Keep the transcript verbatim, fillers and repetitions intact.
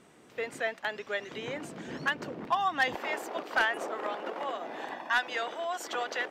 Vincent and the Grenadines, and to all my Facebook fans around the world. I'm your host, Georgette